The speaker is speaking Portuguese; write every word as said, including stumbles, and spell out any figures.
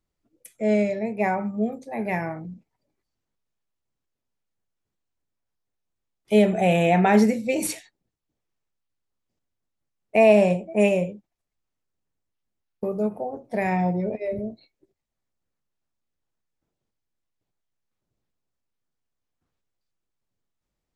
É legal, muito legal. É, é, é mais difícil. É, é, tudo ao contrário. É.